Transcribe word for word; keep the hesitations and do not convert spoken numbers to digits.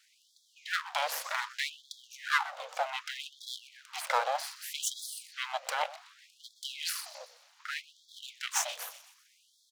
of um, inflammatory disorders, rheumatoid, disease,